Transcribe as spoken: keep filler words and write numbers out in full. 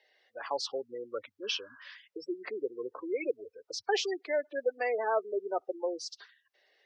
the household name recognition, is that you can get a little creative with it, especially a character that may have maybe not the most